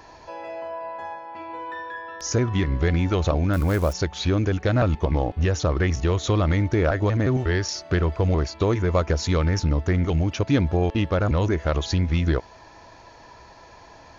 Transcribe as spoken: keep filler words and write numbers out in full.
Sed bienvenidos a una nueva sección del canal. Como ya sabréis, yo solamente hago M Vs, pero como estoy de vacaciones no tengo mucho tiempo, y para no dejaros sin vídeo,